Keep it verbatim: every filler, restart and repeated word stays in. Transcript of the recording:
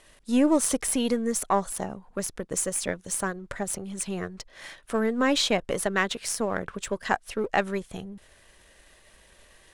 "You will succeed in this also," whispered the sister of the Sun, pressing his hand, "for in my ship is a magic sword which will cut through everything."